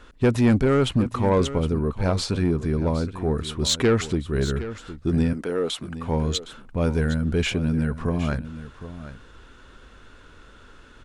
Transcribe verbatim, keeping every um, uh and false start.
Yet the embarrassment caused by the rapacity of the Allied courts was scarcely greater than the embarrassment caused by their ambition and their pride.